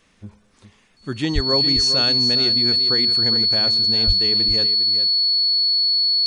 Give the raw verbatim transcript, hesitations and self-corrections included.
Virginia Roby's son, many of you have prayed for him in the past. His name's David. He had